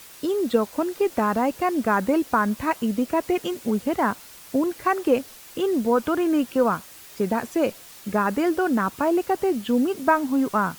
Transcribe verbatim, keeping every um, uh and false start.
ᱤᱧ ᱡᱚᱠᱷᱚᱱ ᱜᱮ ᱫᱟᱨᱟᱭ ᱠᱟᱱ ᱜᱟᱫᱮᱞ ᱯᱟᱱᱛᱷᱟ ᱤᱫᱤ ᱠᱟᱛᱮᱫ ᱤᱧ ᱩᱭᱦᱟᱹᱨᱟ ᱩᱱᱠᱷᱟᱱ ᱜᱮ ᱤᱧ ᱵᱚᱛᱚᱨᱤᱧ ᱟᱹᱭᱠᱟᱹᱣᱟ ᱪᱮᱫᱟᱜ ᱥᱮ ᱜᱟᱫᱮᱞ ᱫᱚ ᱱᱟᱯᱟᱭ ᱞᱮᱠᱟᱛᱮ ᱡᱩᱢᱤᱫ ᱵᱟᱝ ᱦᱩᱭᱩᱜᱼᱟ ᱾